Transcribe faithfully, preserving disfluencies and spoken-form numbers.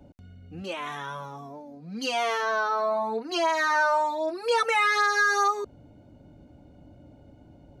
喵喵喵喵喵。